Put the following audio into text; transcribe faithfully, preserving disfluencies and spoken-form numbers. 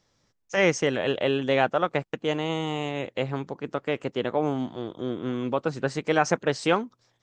Sí, sí, el, el, el de gato lo que es que tiene es un poquito que, que tiene como un, un, un- un botoncito así que le hace presión